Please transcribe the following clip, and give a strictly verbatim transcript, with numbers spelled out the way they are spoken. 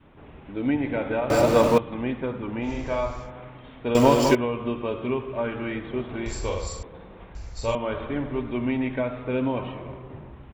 Duminica de astăzi a fost numită Duminica strămoșilor după trup ai lui Iisus Hristos, sau mai simplu, Duminica strămoșilor.